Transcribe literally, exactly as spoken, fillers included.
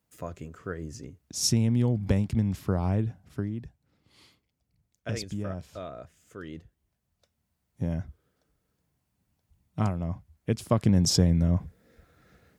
fucking crazy. Samuel Bankman Fried. Freed? I think S B F. It's fr- uh, Freed. Yeah. I don't know. It's fucking insane, though.